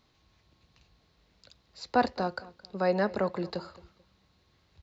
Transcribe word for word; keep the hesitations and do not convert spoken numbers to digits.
спартак война проклятых